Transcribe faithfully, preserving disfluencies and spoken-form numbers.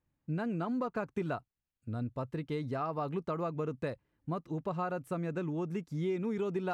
ನಂಗ್ ನಂಬಕ್ಕಾಗ್ತಿಲ್ಲ! ನನ್ ಪತ್ರಿಕೆ ಯಾವಾಗ್ಲೂ ತಡ್ವಾಗ್ ಬರುತ್ತೆ ಮತ್ ಉಪಹಾರದ್ ಸಮ್ಯದಲ್ ಓದ್ಲಿಕ್ ಏನೂ ಇರೋದಿಲ್ಲ.